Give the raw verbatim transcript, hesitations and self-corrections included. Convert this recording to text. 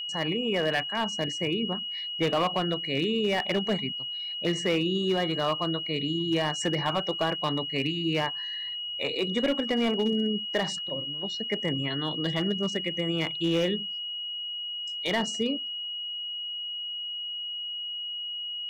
salía de la casa, él se iba, llegaba cuando quería, era un perrito, él se iba, llegaba cuando quería, se dejaba tocar cuando quería. Eh, eh, yo creo que él tenía algún trastorno, no sé qué tenía, no, no, realmente no sé qué tenía, y él era así,